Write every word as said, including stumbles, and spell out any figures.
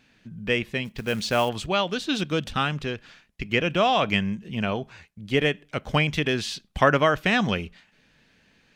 they think to themselves, well, this is a good time to to get a dog and, you know, get it acquainted as part of our family.